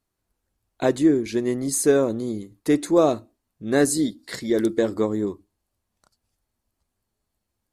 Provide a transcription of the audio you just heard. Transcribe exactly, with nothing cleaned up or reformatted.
Adieu, je n'ai ni sœur, ni… — Tais-toi, nazi! cria le père Goriot.